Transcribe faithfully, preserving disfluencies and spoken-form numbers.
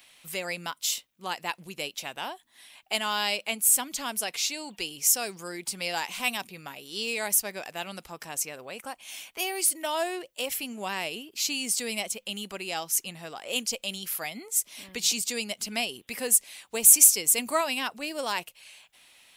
very much like that with each other. And I and sometimes like she'll be so rude to me, like hang up in my ear. I spoke about that on the podcast the other week. Like there is no effing way she is doing that to anybody else in her life and to any friends, mm. but she's doing that to me because we're sisters. And growing up, we were like,